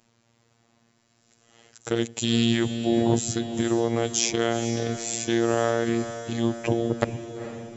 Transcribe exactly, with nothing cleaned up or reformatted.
какие боссы первоначальные в феррари ютуб